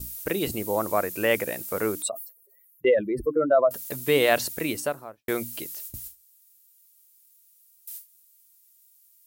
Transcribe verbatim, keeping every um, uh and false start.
prisnivån varit lägre än förutsatt. Delvis på grund av att V R:s priser har sjunkit.